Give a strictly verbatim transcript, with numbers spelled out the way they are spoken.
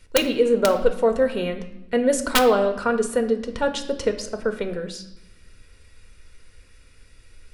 Lady Isabel put forth her hand, and Miss Carlyle condescended to touch the tips of her fingers.